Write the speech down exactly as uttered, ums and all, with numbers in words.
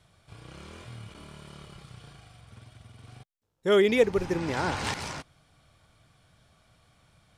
யோ indicator போட்டு திரும்பியா?